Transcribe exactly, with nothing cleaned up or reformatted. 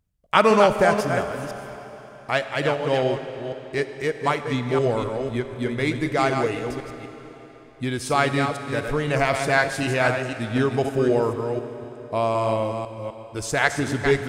I don't know if that's enough. I, I don't know. It, it might be more. You, you made the guy wait. You decided that three and a half sacks he had the year before. Uh, the sack is a big